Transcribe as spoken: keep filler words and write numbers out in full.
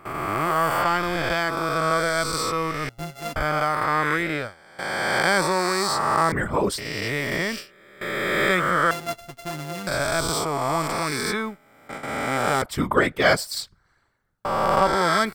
We are finally back with another episode of Beacon dot com Radio. As always, I'm your host, and thank you for episode one twenty-two. Uh, two great guests, a couple of lengthy